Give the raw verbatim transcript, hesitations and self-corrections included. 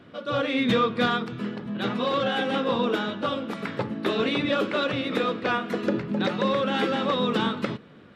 Toribio Can, enamora la bola, Toribio, Toribio Can, enamora la bola.